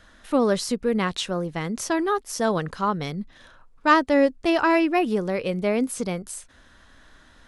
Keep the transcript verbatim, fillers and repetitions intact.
Or supernatural events are not so uncommon. Rather, they are irregular in their incidence.